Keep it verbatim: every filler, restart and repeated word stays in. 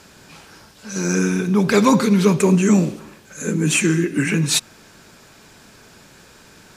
Euh, donc avant que nous entendions euh, M. Eugène